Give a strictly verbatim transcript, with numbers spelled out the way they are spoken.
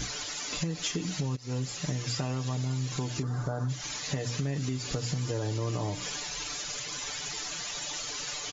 Catchick Moses and Saravanan Gopinathan has met this person that I know of.